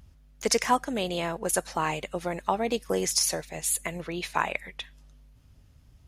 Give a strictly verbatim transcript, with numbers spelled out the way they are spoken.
The decalcomania was applied over an already glazed surface and re-fired.